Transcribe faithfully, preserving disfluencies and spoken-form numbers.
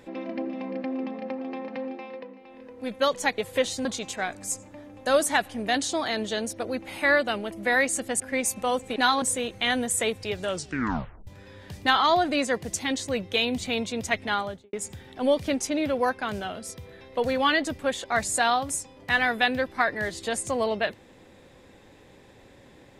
We've built tech efficiency trucks. Those have conventional engines, but we pair them with very sophisticated, increase both the technology and the safety of those. Now, all of these are potentially game-changing technologies, and we'll continue to work on those. But we wanted to push ourselves and our vendor partners just a little bit.